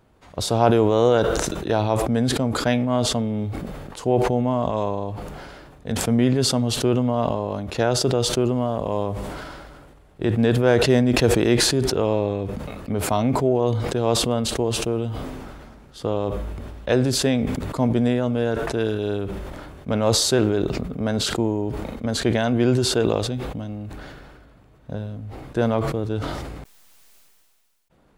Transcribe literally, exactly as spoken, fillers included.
Og så har det jo været, at jeg har haft mennesker omkring mig, som tror på mig, og en familie, som har støttet mig, og en kæreste, der har støttet mig, og et netværk herinde i Café Exit og med fangekoret. Det har også været en stor støtte. Så alle de ting kombineret med, at øh, man også selv vil. Man, skulle, man skal gerne ville det selv også, ikke? Men øh, det har nok været det.